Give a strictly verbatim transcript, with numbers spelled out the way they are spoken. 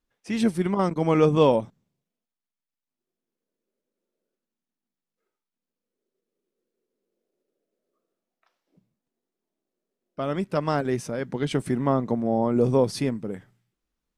Sí, ellos firmaban como los dos. Para mí está mal esa, ¿eh? Porque ellos firmaban como los dos siempre.